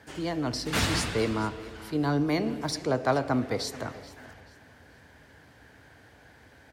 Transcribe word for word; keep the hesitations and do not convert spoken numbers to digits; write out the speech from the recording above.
en el seu sistema. Finalment esclatà la tempesta.